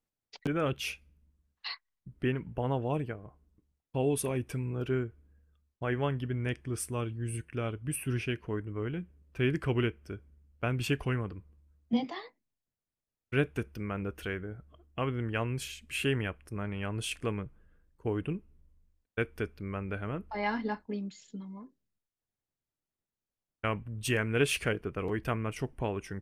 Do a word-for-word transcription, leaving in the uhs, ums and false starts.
Bir de aç. Benim bana var ya, kaos itemları, hayvan gibi necklace'lar, yüzükler, bir sürü şey koydu böyle. Trade'i kabul etti. Ben bir şey koymadım. Neden? Reddettim ben de trade'i. Abi dedim, yanlış bir şey mi yaptın? Hani yanlışlıkla mı koydun? Reddettim ben de hemen. Bayağı ahlaklıymışsın ama. Ya G M'lere şikayet eder. O itemler çok pahalı çünkü.